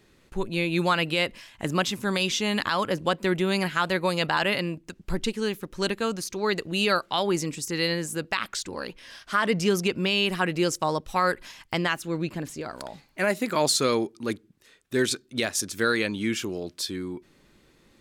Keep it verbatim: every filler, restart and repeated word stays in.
You you want to get as much information out as what they're doing and how they're going about it. And the, particularly for Politico, the story that we are always interested in is the backstory. How do deals get made? How do deals fall apart? And that's where we kind of see our role. And I think also, like, there's, yes, it's very unusual to